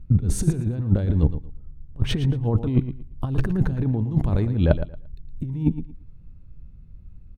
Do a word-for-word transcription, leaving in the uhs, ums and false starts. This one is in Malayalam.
ഡ്രസ്സ് കഴുകാനുണ്ടായിരുന്നു. പക്ഷെ എൻ്റെ ഹോട്ടൽ അലക്കുന്ന കാര്യം ഒന്നും പറയുന്നില്ല. ഇനി